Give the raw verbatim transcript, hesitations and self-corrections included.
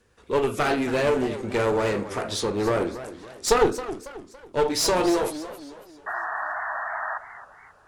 A lot of value there, and then you can go away and practice on your own. So, I'll be signing off